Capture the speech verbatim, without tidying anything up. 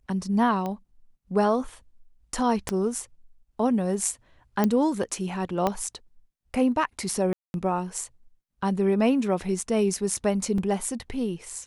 And now, wealth, titles, honours, and all that he had lost, came back to Sir Ymbraus, and the remainder of his days was spent in blessed peace.